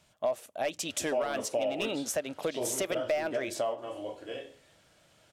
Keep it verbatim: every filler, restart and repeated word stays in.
of eighty-two runs in an innings that included so seven boundaries. So I'll have a look at it.